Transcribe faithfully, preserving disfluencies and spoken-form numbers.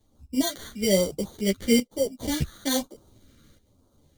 Knoxville is located just south